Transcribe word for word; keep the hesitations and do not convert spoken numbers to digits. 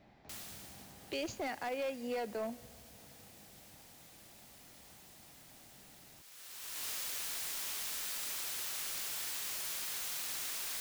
Песня «А я еду».